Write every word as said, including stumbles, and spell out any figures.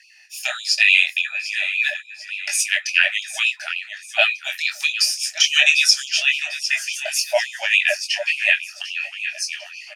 Thursday is a Pacific time wake up um, with the folks joining us virtually as far away as Japan.